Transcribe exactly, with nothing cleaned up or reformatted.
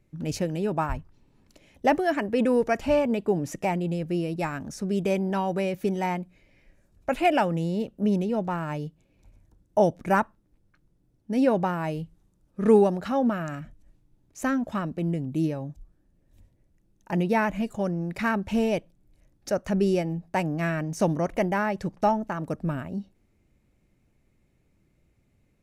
ในเชิงนโยบายและเมื่อหันไปดูประเทศในกลุ่มสแกนดิเนเวียอย่างสวีเดนนอร์เวย์ฟินแลนด์ประเทศเหล่านี้มีนโยบายโอบรับนโยบายรวมเข้ามาสร้างความเป็นหนึ่งเดียวอนุญาตให้คนข้ามเพศจดทะเบียนแต่งงานสมรสกันได้ถูกต้องตามกฎหมาย